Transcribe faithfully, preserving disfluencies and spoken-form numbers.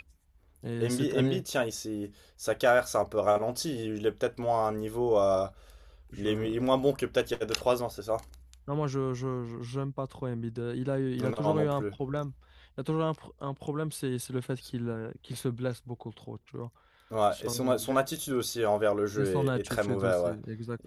Et cette Embiid, année. tiens, il s'est- sa carrière s'est un peu ralentie. Il est peut-être moins à un niveau. à- Il est, il est Je... moins bon que peut-être il y a deux trois ans, c'est ça? Non, moi, je, je, je- j'aime pas trop Embiid. Il a, eu- il a Non, toujours eu non un plus. problème. Il a toujours eu un, pro- un problème, c'est, c'est le fait qu'il euh, qu'il se blesse beaucoup trop, tu vois. Ouais, et Sur son, son le- attitude aussi envers le Et jeu son est, est très attitude mauvais, ouais. aussi, exact.